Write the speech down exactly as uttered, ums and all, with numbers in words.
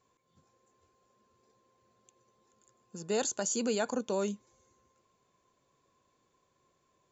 сбер спасибо я крутой